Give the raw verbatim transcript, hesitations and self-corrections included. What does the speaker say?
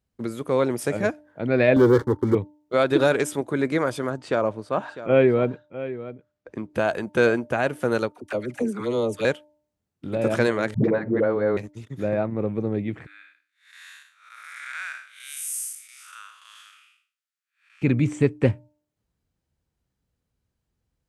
بازوكا هو اللي انا مسكها؟ انا العيال الرخمه كلهم. ويقعد يغير اسمه كل جيم عشان ما حدش يعرفه، صح؟ ايوه انا. انت انت انت عارف انا لو كنت قابلتك زمان وانا صغير كنت لا يا اتخانق عم معاك ربنا خناقه كبيره قوي قوي يعني. لا يا عم ربنا ما يجيب خير بيه الستة.